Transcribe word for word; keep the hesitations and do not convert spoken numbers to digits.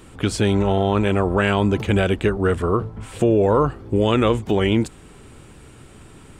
focusing on and around the Connecticut River for one of Blaine's